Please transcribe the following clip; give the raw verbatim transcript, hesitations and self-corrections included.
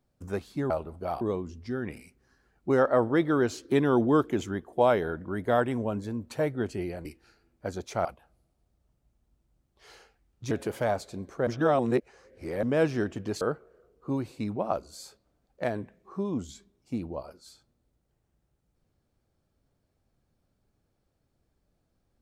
the hero of God's hero's journey, where a rigorous inner work is required regarding one's integrity and as a child. To fast and pray, he had a measure to discern who he was and whose he was.